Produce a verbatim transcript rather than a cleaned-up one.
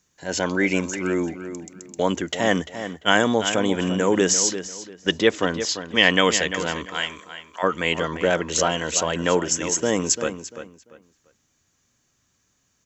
as I'm reading through one through ten, and I almost don't even notice the difference. I mean, I notice that because I'm I'm art major, I'm a graphic designer, so I notice these things, but